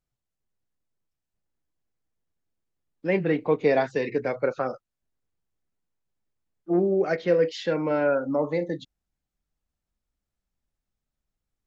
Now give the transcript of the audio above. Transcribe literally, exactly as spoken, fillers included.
Lembrei qual que era a série que eu tava pra falar. O, aquela que chama noventa Dias.